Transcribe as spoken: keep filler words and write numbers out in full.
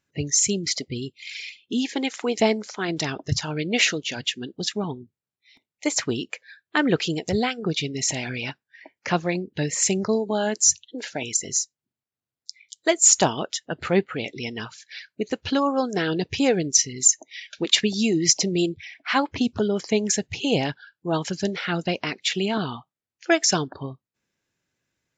things seemed to be, even if we then find out that our initial judgment was wrong. This week, I'm looking at the language in this area, covering both single words and phrases. Let's start, appropriately enough, with the plural noun appearances, which we use to mean how people or things appear rather than how they actually are. For example,